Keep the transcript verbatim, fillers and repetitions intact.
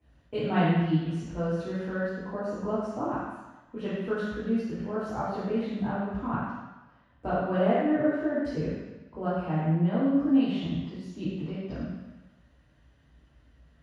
It might indeed be supposed to refer to the course of Gluck's thoughts, which had first produced the dwarf's observations out of the pot; but whatever it referred to, Gluck had no inclination to dispute the dictum.